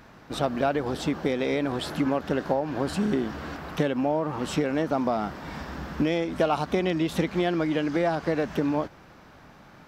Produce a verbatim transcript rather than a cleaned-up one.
Responsabilidade hosi P L N, hosi Timor Telecom, hosi Telemor, hosi ne tambah. Ne italah hati ne listrik ni an bagi dan beah ke Timor.